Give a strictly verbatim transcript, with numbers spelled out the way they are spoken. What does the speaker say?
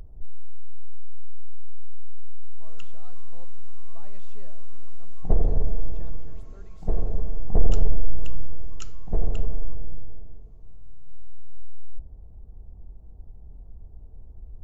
parashah is called Vayeshev, and it comes from Genesis chapters thirty-seven through forty.